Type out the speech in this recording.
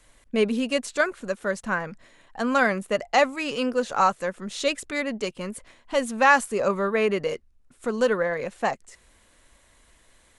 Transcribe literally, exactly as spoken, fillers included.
Maybe he gets drunk for the first time and learns that every English author from Shakespeare to Dickens has vastly overrated it for literary effect.